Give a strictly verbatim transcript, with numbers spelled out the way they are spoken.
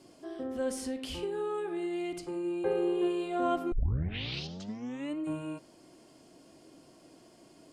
The security of